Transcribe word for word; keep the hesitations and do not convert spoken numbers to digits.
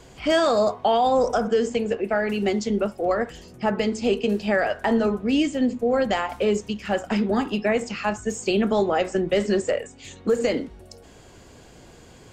Hill, all of those things that we've already mentioned before have been taken care of. And the reason for that is because I want you guys to have sustainable lives and businesses. Listen,